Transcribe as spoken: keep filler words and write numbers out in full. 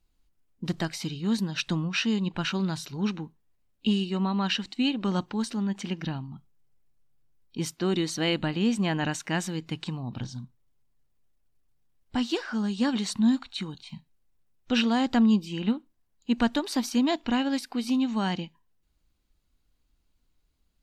Да так серьезно, что муж ее не пошел на службу, и ее мамаше в Тверь была послана телеграмма. Историю своей болезни она рассказывает таким образом. «Поехала я в Лесное к тете. Пожила я там неделю, и потом со всеми отправилась к кузине Варе.